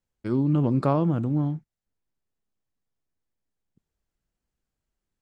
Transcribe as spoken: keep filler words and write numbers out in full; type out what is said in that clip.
kiểu nó vẫn có mà đúng không?